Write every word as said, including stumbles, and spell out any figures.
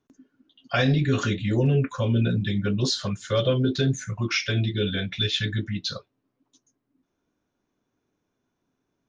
Einige Regionen kommen in den Genuss von Fördermitteln für rückständige ländliche Gebiete.